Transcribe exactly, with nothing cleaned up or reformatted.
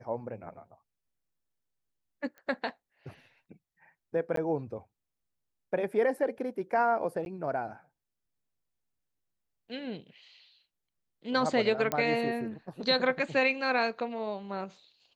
Es hombre, no, no, no. Te pregunto, ¿prefieres ser criticada o ser ignorada? Mm, no Vamos a sé, yo ponerla creo más que difícil. yo creo que ser ignorado es como más